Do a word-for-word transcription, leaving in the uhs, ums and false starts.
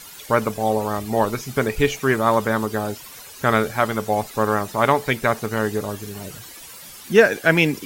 spread the ball around more. This has been a history of Alabama guys kind of having the ball spread around. So I don't think that's a very good argument either. Yeah, I mean,